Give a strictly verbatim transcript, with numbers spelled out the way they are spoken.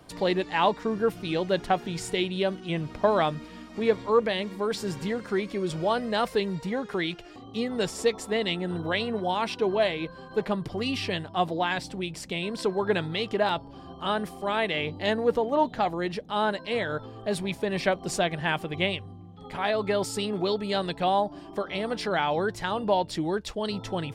played at Al Kruger Field at Tuffy Stadium in Perham. We have Urbank versus Deer Creek. It was one nothing Deer Creek in the sixth inning, and rain washed away the completion of last week's game, so we're going to make it up on Friday and with a little coverage on air as we finish up the second half of the game. Kyle Gelsine will be on the call for Amateur Hour Town Ball Tour twenty twenty-four.